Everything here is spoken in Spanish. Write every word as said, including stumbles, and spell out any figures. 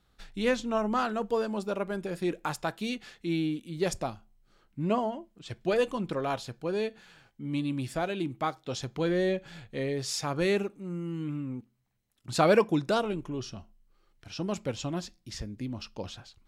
Y es normal, no podemos de repente decir hasta aquí y, y ya está. No, se puede controlar, se puede minimizar el impacto, se puede eh, saber, mmm, saber ocultarlo incluso. Pero somos personas y sentimos cosas.